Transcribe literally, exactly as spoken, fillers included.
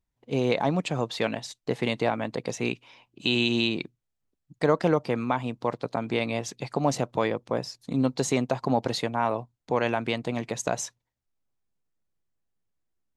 Eh, hay muchas opciones, definitivamente que sí. Y creo que lo que más importa también es, es como ese apoyo, pues, y no te sientas como presionado por el ambiente en el que estás.